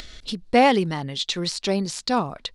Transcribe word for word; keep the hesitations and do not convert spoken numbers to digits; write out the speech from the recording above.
He barely managed to restrain a start